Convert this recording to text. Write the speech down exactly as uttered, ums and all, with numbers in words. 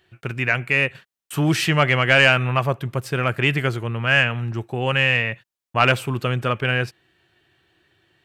per dire anche Tsushima, che magari non ha fatto impazzire la critica, secondo me è un giocone, vale assolutamente la pena di essere